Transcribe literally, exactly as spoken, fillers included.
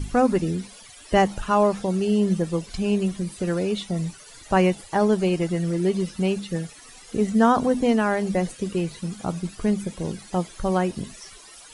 Probity, that powerful means of obtaining consideration by its elevated and religious nature, is not within our investigation of the principles of politeness.